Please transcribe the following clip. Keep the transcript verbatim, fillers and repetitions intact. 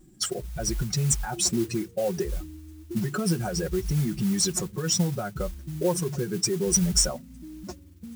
useful as it contains absolutely all data. Because it has everything, you can use it for personal backup or for pivot tables in Excel.